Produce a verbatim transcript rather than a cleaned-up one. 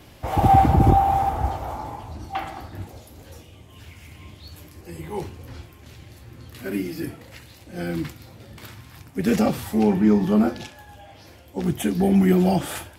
There you go. Very easy. Um, we did have four wheels on it, but we took one wheel off